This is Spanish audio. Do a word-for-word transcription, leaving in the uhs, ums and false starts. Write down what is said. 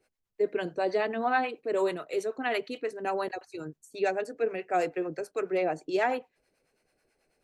De pronto allá no hay, pero bueno, eso con arequipe es una buena opción. Si vas al supermercado y preguntas por brevas y hay